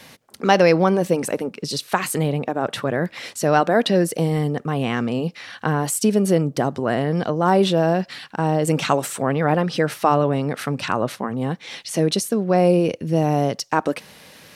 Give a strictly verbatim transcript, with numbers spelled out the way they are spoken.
By the way, one of the things I think is just fascinating about Twitter. So Alberto's in Miami, uh, Stephen's in Dublin, Elijah uh, is in California, right? I'm here following from California. So just the way that applicants